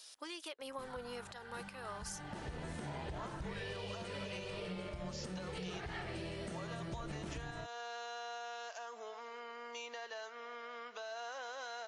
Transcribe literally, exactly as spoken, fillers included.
Will you get me one when you have done my curls? ولقد جاءهم من الأنباء